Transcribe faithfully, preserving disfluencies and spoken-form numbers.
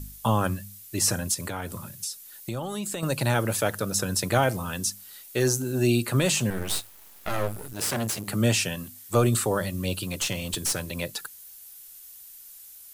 on the sentencing guidelines. The only thing that can have an effect on the sentencing guidelines is the commissioners of the Sentencing Commission voting for and making a change and sending it to